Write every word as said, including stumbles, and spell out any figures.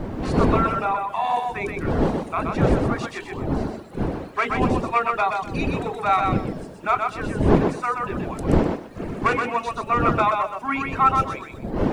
To learn about all things, not just Christian ones. Brady wants to learn about equal values, not just conservative ones. Brady wants to learn about a free country,